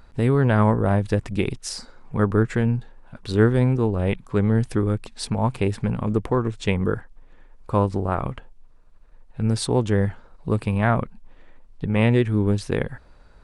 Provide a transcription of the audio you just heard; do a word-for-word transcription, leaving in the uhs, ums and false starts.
They were now arrived at the gates, where Bertrand, observing the light glimmer through a small casement of the portal chamber, called aloud, and the soldier, looking out, demanded who was there.